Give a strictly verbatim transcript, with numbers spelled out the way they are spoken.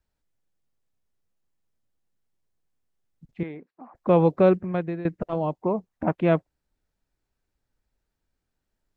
जी, आपका विकल्प मैं दे देता हूँ आपको, ताकि आप